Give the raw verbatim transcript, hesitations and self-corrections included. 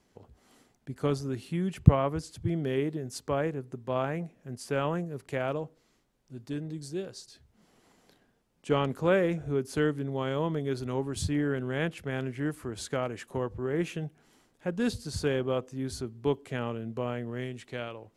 Because of the huge profits to be made in spite of the buying and selling of cattle that didn't exist. John Clay, who had served in Wyoming as an overseer and ranch manager for a Scottish corporation, had this to say about the use of book count in buying range cattle.